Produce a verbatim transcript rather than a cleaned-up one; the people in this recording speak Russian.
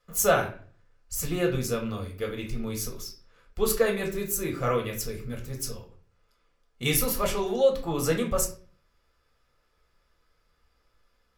«Отца, следуй за мной», — говорит ему Иисус. «Пускай мертвецы хоронят своих мертвецов». Иисус вошел в лодку, за ним пос...